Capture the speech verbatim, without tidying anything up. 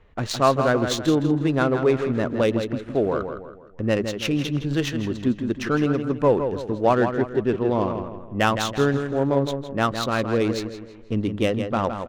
I saw that I was still moving on away from that light as before, and that its changing position was due to the turning of the boat as the water drifted it along, now stern foremost, now sideways, and again bow